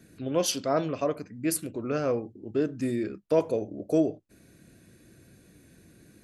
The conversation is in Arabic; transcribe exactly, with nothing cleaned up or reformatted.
منشط عام لحركة الجسم كلها، وبيدي طاقة وقوة.